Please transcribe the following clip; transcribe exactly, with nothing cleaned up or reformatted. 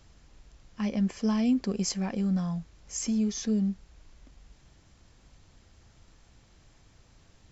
I am flying to Israel now. See you soon.